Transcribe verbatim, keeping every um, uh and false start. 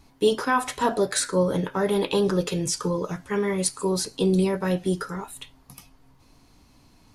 Beecroft Public School and Arden Anglican School are primary schools in nearby Beecroft.